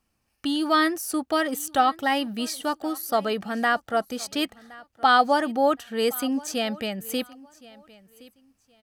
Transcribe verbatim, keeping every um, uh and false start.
P one सुपरस्टकलाई विश्वको सबैभन्दा प्रतिष्ठित पावरबोट रेसिङ च्याम्पियनसिप